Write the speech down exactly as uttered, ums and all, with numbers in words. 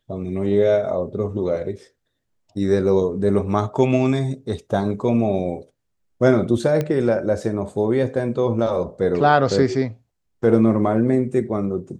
cuando uno llega a otros lugares. Y de, lo, de los más comunes están como, bueno, tú sabes que la, la xenofobia está en todos lados, pero, Claro, sí, pero, sí. pero normalmente cuando,